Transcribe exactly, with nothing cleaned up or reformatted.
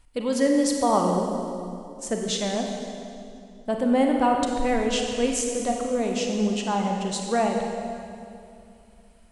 "It was in this bottle," said the sheriff, "that the men about to perish placed the declaration which I have just read."